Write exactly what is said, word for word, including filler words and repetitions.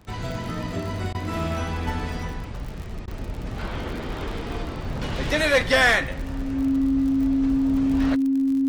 I did it again!